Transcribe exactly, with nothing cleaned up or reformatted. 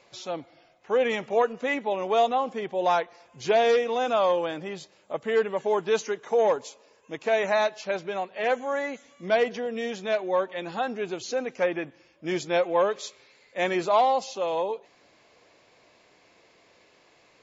some pretty important people and well-known people like Jay Leno, and he's appeared before district courts. McKay Hatch has been on every major news network and hundreds of syndicated news networks, and he's also